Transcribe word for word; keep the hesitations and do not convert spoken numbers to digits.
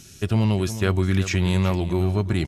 Этому новости об увеличении налогового бремени